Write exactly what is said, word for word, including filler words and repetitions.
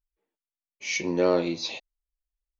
Ccna yettḥettim.